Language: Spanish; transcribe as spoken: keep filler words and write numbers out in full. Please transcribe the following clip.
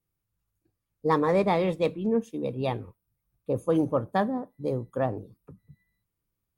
La madera es de pino siberiano, que fue importada de Ucrania.